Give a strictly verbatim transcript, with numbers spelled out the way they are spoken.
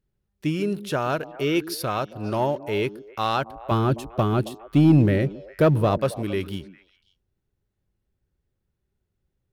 تین چار ایک سات نو ایک آٹھ پانچ پانچ تین میں کب واپس ملے گی؟